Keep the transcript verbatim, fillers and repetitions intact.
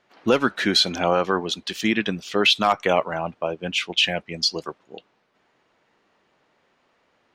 Leverkusen, however, was defeated in the first knockout round by eventual champions Liverpool.